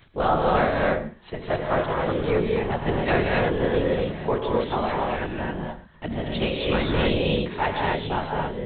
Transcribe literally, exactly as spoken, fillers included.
Well, Arthur, since I've hardly you, you have been very friendly, fortune teller, and have changed my name, I tried